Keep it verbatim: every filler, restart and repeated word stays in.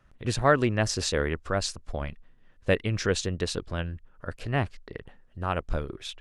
it is hardly necessary to press the point that interest and discipline are connected, not opposed.